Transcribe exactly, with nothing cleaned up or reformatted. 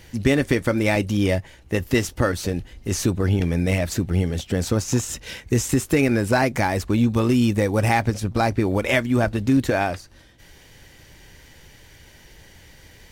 benefit from the idea that this person is superhuman. They have superhuman strength. So it's this, it's this thing in the zeitgeist where you believe that what happens to black people, whatever you have to do to us,